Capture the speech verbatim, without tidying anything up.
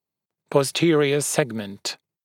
Posterior segment.